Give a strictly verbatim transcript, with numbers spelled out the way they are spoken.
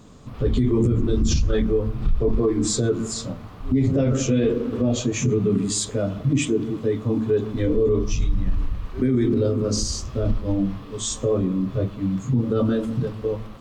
takiego wewnętrznego pokoju serca. Niech także wasze środowiska, myślę tutaj konkretnie o rodzinie, były dla was taką ostoją, takim fundamentem, bo